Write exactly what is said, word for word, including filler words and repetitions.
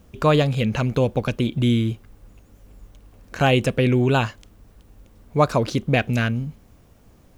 ก็ยังเห็นทำตัวปกติดีใครจะไปรู้ล่ะว่าเขาคิดแบบนั้น